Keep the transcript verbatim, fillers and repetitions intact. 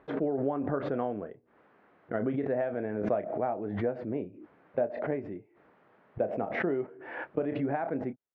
for one person only. Right? We get to heaven and it's like, wow, it was just me. That's crazy. That's not true. But if you happen to